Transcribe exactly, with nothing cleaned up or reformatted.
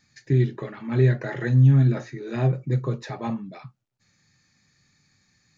Asistir con Amalia Carreño en la ciudad de Cochabamba.